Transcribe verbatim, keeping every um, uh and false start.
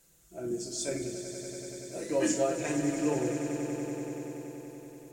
and is ascended at God's right hand in glory.